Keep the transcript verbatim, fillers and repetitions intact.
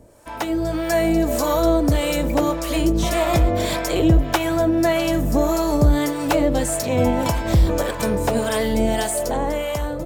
Любила на его, на его плече. Ты любила на его, а не во сне. В этом феврале растаял.